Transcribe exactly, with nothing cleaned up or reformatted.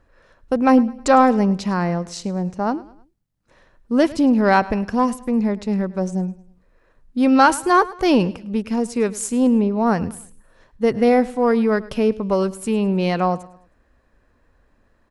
"But my darling child," she went on, lifting her up and clasping her to her bosom, "you must not think, because you have seen me once, that therefore you are capable of seeing me at all."